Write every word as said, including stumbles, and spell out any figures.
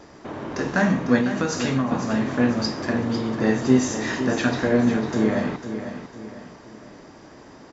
That time when it first came out, my friend was telling me there's this the transparent milk tea, right?